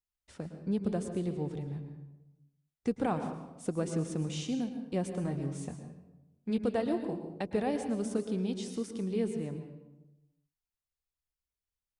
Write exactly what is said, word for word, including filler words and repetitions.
Ф. Не подоспели вовремя. Ты прав, согласился мужчина и остановился. Неподалеку, опираясь на высокий меч с узким лезвием,